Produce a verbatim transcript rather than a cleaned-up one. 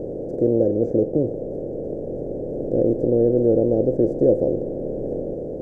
begynner nærmere slutten. Det er ikke noe jeg vil gjøre med det første i hvert fall.